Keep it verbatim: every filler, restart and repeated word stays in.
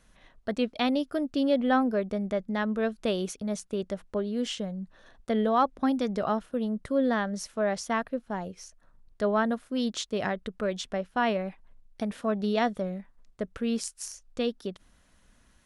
But if any continued longer than that number of days in a state of pollution, the law appointed the offering two lambs for a sacrifice, the one of which they are to purge by fire, and for the other the priests take it